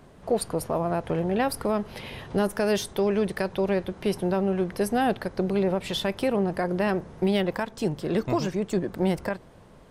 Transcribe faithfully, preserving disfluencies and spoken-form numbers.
Слова Анатолия Милявского. Надо сказать, что люди, которые эту песню давно любят и знают, как-то были вообще шокированы, когда меняли картинки. Легко uh-huh. же в Ютубе поменять картинки.